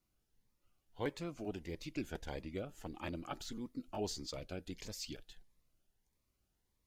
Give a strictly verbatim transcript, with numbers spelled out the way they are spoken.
Heute wurde der Titelverteidiger von einem absoluten Außenseiter deklassiert.